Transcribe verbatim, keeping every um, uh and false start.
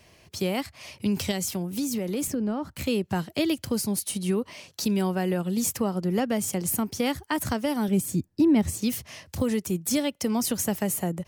Pierre, une création visuelle et sonore créée par Electroson Studio qui met en valeur l'histoire de l'abbatiale Saint-Pierre à travers un récit immersif projeté directement sur sa façade.